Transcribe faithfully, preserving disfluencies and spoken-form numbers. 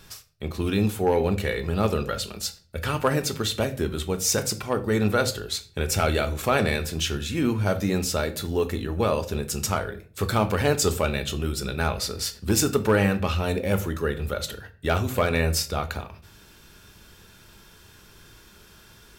including four oh one k and other investments. A comprehensive perspective is what sets apart great investors, and it's how Yahoo Finance ensures you have the insight to look at your wealth in its entirety. For comprehensive financial news and analysis, visit the brand behind every great investor, yahoo finance dot com.